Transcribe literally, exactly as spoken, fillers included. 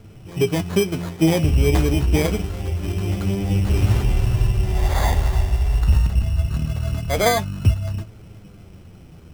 The Raccoon is scared, is very very scared. Hello?